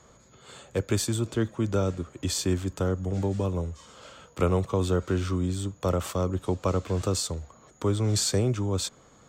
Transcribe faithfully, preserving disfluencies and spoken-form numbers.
É preciso ter cuidado e se evitar bomba ou balão, para não causar prejuízo para a fábrica ou para a plantação, pois um incêndio ou